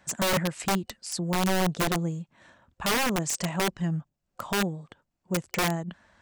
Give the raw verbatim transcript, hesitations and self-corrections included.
on her feet, swaying giddily, powerless to help him, cold with dread.